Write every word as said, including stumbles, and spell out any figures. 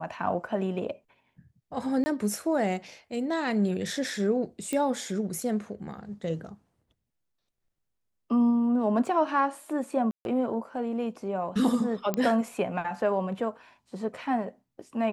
弹乌克丽丽。哦，那不错哎哎，那你是十五需要十五线谱吗？这个嗯，我们叫它四线谱，因为乌克丽丽只有四好的，根弦嘛，所以我们就只是看那